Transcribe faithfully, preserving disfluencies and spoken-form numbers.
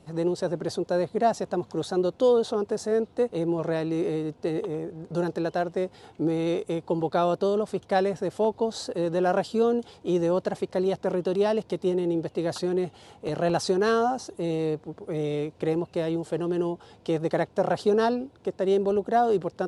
denuncias de presunta desgracia, estamos cruzando todos esos antecedentes. Hemos eh, eh, durante la tarde me he convocado a todos los fiscales de focos eh, de la región y de otras fiscalías territoriales que tienen investigaciones eh, relacionadas. Eh, eh, creemos que hay un fenómeno que es de carácter regional que estaría involucrado y por tanto